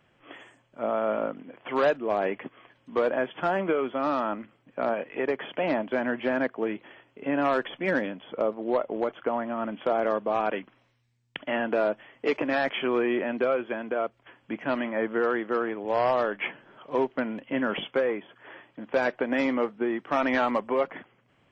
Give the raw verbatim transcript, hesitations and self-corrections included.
uh, thread-like, but as time goes on, uh, it expands energetically in our experience of what what's going on inside our body. And uh, it can actually, and does end up, becoming a very, very large, open inner space. In fact, the name of the pranayama book